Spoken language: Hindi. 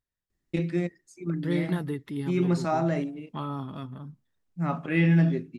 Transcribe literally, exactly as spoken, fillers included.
एक ऐसी बनी है प्रेरणा देती है कि हम ये लोगों को। मसाल है ये। हाँ हाँ हाँ। हाँ, प्रेरणा देती